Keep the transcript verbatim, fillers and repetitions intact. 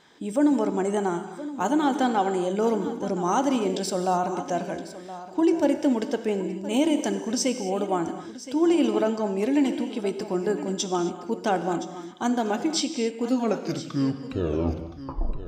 இவனும் ஒரு மனிதனா? அதனால்தான் அவனை எல்லோரும் ஒரு மாதிரி என்று சொல்ல ஆரம்பித்தார்கள். குழி பறித்து முடித்த பின் நேரே தன் குடிசைக்கு ஓடுவான். தூளியில் உறங்கும் இருளனை தூக்கி வைத்துக் கொண்டு கொஞ்சுவான், கூத்தாடுவான். அந்த மகிழ்ச்சிக்கு குதூகலத்திற்கு